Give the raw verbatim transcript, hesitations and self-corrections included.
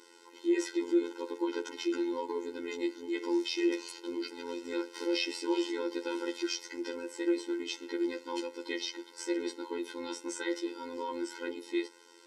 Если вы по какой-то причине новое уведомление не получили до нужного дня, проще всего сделать это, обратившись к интернет-сервису «Личный кабинет налогоплательщика». Сервис находится у нас на сайте, а на главной странице есть.